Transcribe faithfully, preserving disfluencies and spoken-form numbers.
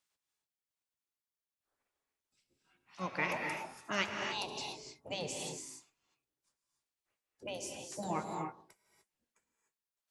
Okay, I eat this. This fork.